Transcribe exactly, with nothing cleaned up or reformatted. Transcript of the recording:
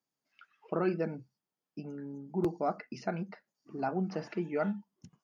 Freuden ingurukoak izanik, laguntza eskailuan